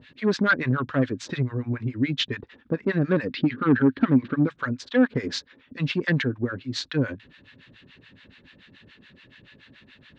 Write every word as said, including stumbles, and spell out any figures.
He was not in her private sitting room when he reached it, but in a minute he heard her coming from the front staircase, and she entered where he stood.